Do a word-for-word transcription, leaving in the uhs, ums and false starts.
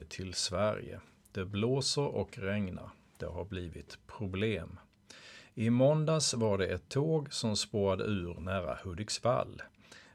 till Sverige. Det blåser och regnar. Det har blivit problem. I måndags var det ett tåg som spårade ur nära Hudiksvall.